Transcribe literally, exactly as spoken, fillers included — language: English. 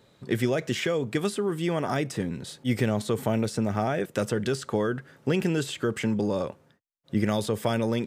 If you like the show, give us a review on iTunes. You can also find us in the Hive, that's our Discord, link in the description below. You can also find a link